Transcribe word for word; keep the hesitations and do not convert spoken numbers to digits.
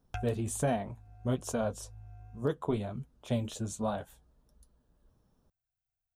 that he sang Mozart's Requiem changed his life.